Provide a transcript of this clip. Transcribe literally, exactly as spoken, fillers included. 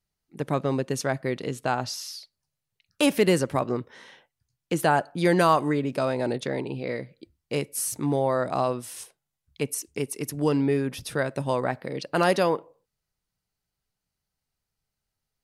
the problem with this record is that, if it is a problem, is that you're not really going on a journey here. It's more of, it's it's it's one mood throughout the whole record. And I don't,